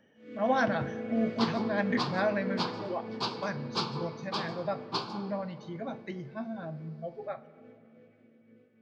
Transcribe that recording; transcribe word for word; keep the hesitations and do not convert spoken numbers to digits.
เมื่อวานอ่ะกูกูทำงานดึกมากเลยมึงกูอ่ะปั่นขี่รถใช่ไหมแล้วแบบกูนอนอีกทีก็แบบตีห้าแล้วกูแบบ